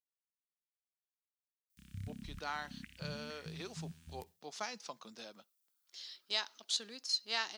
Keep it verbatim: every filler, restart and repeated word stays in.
Of je daar uh, heel veel pro- profijt van kunt hebben. Ja, absoluut. Ja,